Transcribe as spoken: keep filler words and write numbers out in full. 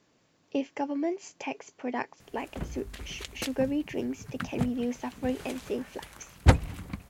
If governments tax products like su- sugary drinks they can reduce suffering and save lives.